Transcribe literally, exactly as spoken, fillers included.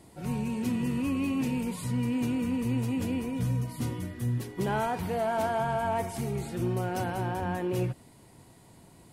Ζήσεις να κάτσεις μάνι